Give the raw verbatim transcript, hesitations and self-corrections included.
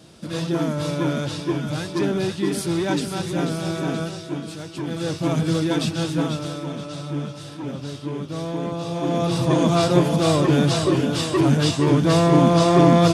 پنجه بگی سویش مزن، چکمه به پهلویش نزن. لب گودال خواهر افتاده ته گودال